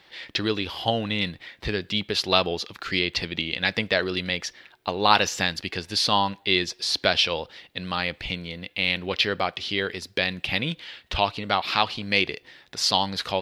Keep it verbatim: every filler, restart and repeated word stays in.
to really hone in to the deepest levels of creativity. And I think that really makes a lot of sense because this song is special in my opinion. And what you're about to hear is Ben Kenny talking about how he made it. The song is called